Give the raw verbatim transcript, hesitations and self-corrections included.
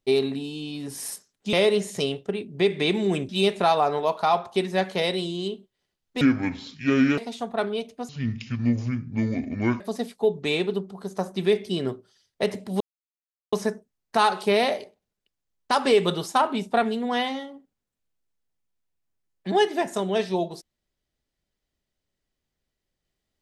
eles querem sempre beber muito e entrar lá no local porque eles já querem ir. Bêbados. E aí A questão pra mim é tipo assim, assim, que não, vi- não, não é você ficou bêbado porque você tá se divertindo. É tipo, você tá, quer, tá bêbado, sabe? Isso pra mim não é, não é diversão, não é jogo.